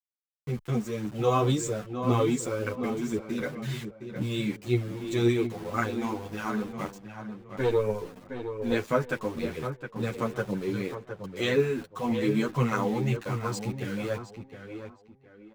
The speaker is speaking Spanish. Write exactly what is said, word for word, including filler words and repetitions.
Entonces no avisa, no avisa, de repente se tira. Y, y yo digo como, ay no, déjalo en paz. Pero, pero le falta convivir, le falta convivir. Él convivió con la única husky que había.